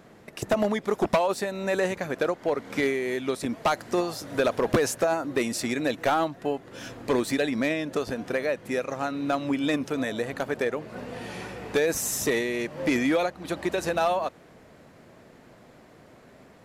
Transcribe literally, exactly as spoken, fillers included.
Aquí estamos muy preocupados en el eje cafetero porque los impactos de la propuesta de incidir en el campo, producir alimentos, entrega de tierras andan muy lento en el eje cafetero. Entonces se pidió a la Comisión Quinta del Senado